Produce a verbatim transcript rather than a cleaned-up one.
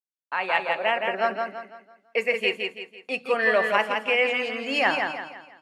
Ay, a cobrar, perdón. Es decir, y con lo fácil que es hoy en día